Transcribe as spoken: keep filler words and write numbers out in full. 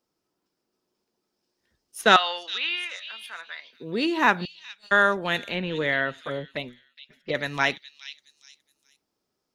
So, we I'm trying to think. We have never went anywhere for Thanksgiving, like